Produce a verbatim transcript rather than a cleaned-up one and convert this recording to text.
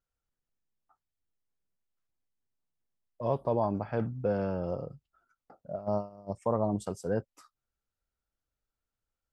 اه طبعا بحب آه، آه، اتفرج على مسلسلات.